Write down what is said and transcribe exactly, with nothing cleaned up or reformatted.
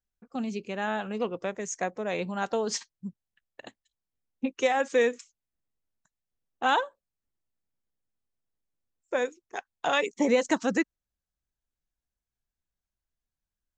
Ni siquiera, lo único que puede pescar por ahí es una tos. ¿Qué haces? ¿Ah? Pesca. Ay, ¿serías capaz de